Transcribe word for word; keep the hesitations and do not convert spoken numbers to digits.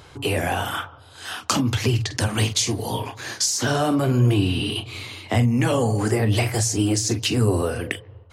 Era. Complete the ritual, summon me, and know their legacy is secured.